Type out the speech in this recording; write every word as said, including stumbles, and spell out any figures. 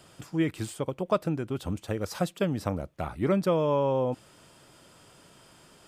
후의 기술서가 똑같은데도 점수 차이가 사십 점 이상 났다. 이런 점